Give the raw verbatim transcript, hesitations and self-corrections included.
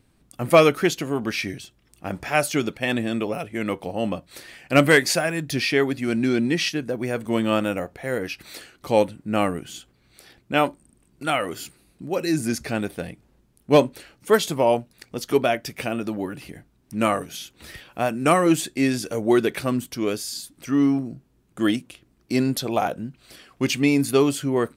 I'm Father Christopher Brashears. I'm pastor of the Panhandle out here in Oklahoma, and I'm very excited to share with you a new initiative that we have going on at our parish called Narus. Now, Narus, what is this kind of thing? Well, first of all, let's go back to kind of the word here, Narus. Uh, Narus is a word that comes to us through Greek into Latin, which means those who are